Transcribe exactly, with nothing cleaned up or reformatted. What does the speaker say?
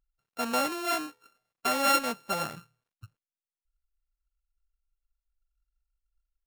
ammonium ionophore.